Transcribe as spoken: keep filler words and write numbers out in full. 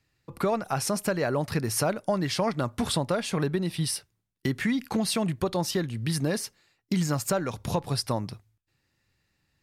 Popcorn à s'installer à l'entrée des salles en échange d'un pourcentage sur les bénéfices. Et puis, conscients du potentiel du business, ils installent leur propre stand.